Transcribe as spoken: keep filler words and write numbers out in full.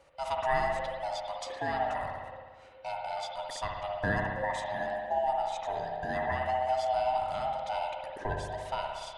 Across the face.